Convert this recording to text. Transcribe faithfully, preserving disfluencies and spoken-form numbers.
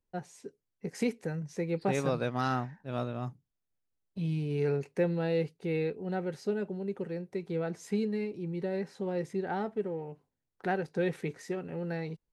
as- existen, sé que Sí, pues pasan. de más, de más, de más. Y el tema es que una persona común y corriente que va al cine y mira eso va a decir, ah, pero claro, esto es ficción, es una